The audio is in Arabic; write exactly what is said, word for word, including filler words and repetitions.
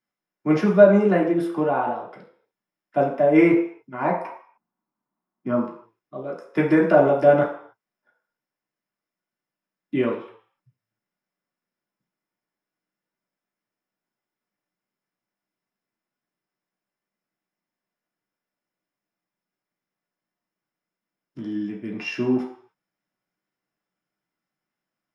ونشوف بقى مين اللي هيجيب سكور اعلى وكده. فانت ايه معاك؟ يلا. خلاص، تبدأ انت ولا ابدأ انا؟ يلا. اللي بنشوف.